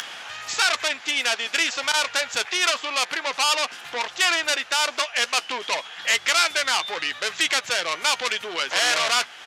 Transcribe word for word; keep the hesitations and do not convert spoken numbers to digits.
Serpentina di Dries Mertens, tiro sul primo palo, portiere in ritardo e battuto. E grande Napoli, Benfica zero, Napoli due.